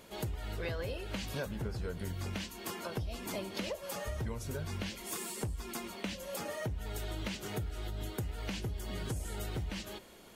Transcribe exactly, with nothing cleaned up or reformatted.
Really? Yeah, because you're beautiful. Okay, thank you. You want to see that? Yes.